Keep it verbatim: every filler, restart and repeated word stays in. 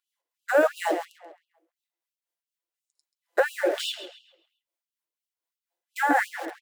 urban, urge, yearn,